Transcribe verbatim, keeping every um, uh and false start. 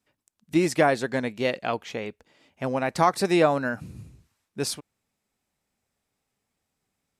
these guys are going to get elk shape. And when I talked to the owner, this